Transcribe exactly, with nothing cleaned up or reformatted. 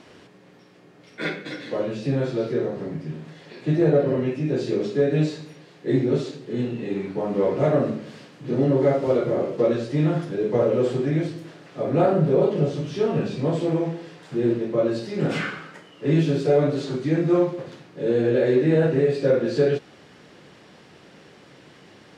Palestina es la tierra prometida. ¿Qué tierra prometida si ustedes, ellos, en, en, cuando hablaron de un lugar para Palestina, para los judíos, hablaron de otras opciones, no solo de, de Palestina? Ellos estaban discutiendo eh, la idea de establecer